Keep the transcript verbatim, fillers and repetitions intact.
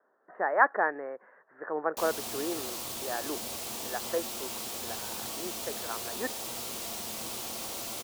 שהיה כאן, וכמובן כל הביצועים יעלו לפייסבוק, לאינסטגרם, ליוטיוב.